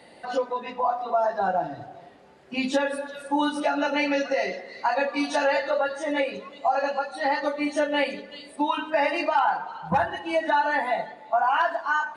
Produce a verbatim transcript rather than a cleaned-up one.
बच्चों को भी बहुत लुभाया जा रहा है। टीचर्स स्कूल्स के अंदर नहीं मिलते, अगर टीचर है तो बच्चे नहीं, और अगर बच्चे हैं तो टीचर नहीं। स्कूल पहली बार बंद किए जा रहे हैं और आज आप